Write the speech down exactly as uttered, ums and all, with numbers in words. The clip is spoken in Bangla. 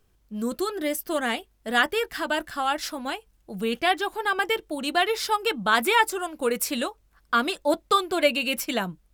নতুন রেস্তোরাঁয় রাতের খাবার খাওয়ার সময় ওয়েটার যখন আমাদের পরিবারের সঙ্গে বাজে আচরণ করেছিল, আমি অত্যন্ত রেগে গেছিলাম।